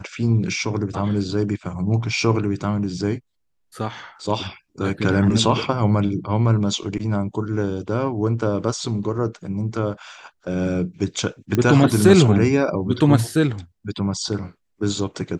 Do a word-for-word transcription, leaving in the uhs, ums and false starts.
عارفين الشغل بيتعمل صح. ازاي، بيفهموك الشغل بيتعمل ازاي. صح صح. صح، ده لكن كلامي احنا صح. هم ال- هم المسؤولين عن كل ده، وانت بس مجرد ان انت آه، بتش... بتاخد بتمثلهم المسؤولية او بتكون بتمثلهم بتمثلهم. بالظبط كده.